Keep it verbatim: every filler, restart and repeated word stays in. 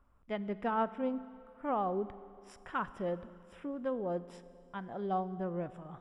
Then the gathering crowd scattered through the woods and along the river.